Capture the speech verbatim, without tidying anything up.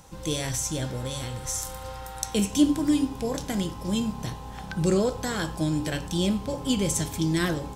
de Asia Borealis. El tiempo no importa ni cuenta, brota a contratiempo y desafinado,